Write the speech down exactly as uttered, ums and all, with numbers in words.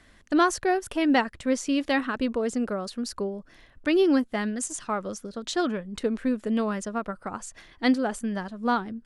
The Musgroves came back to receive their happy boys and girls from school, bringing with them Missus Harville's little children to improve the noise of Uppercross and lessen that of Lyme.